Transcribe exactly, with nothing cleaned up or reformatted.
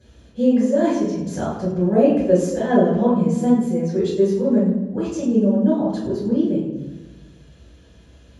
He exerted himself to break the spell upon his senses which this woman, wittingly or not, was weaving.